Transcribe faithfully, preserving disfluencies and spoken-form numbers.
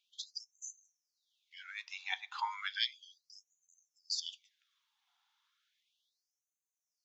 گروه دیگری کاملا